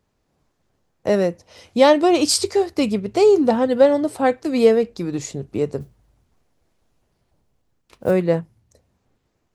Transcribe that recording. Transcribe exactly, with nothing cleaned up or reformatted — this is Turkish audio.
Evet. Yani böyle içli köfte gibi değil de hani ben onu farklı bir yemek gibi düşünüp yedim. Öyle.